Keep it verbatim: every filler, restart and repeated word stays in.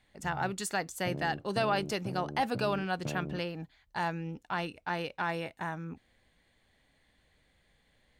I would just like to say that although I don't think I'll ever go on another trampoline, um, I, I, I, um,